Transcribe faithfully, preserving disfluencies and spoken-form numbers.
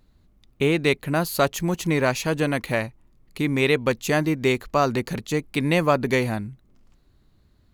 ਇਹ ਦੇਖਣਾ ਸੱਚਮੁੱਚ ਨਿਰਾਸ਼ਾਜਨਕ ਹੈ ਕਿ ਮੇਰੇ ਬੱਚਿਆਂ ਦੀ ਦੇਖਭਾਲ ਦੇ ਖਰਚੇ ਕਿੰਨੇ ਵੱਧ ਗਏ ਹਨ।